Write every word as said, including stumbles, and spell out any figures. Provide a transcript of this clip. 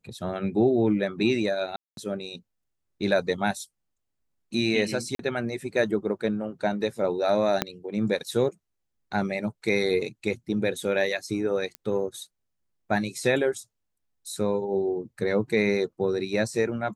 que son Google, Nvidia, Amazon y, y las demás. Y esas Ujú. siete magníficas yo creo que nunca han defraudado a ningún inversor, a menos que, que este inversor haya sido de estos panic sellers. So, creo que podría ser una